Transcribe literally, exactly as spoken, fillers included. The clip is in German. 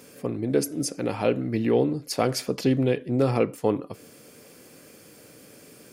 von mindestens einer halben Million Zwangsvertriebene innerhalb von